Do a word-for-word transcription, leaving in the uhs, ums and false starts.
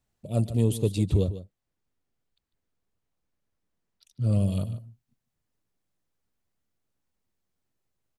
अंत में उसका जीत हुआ। हाँ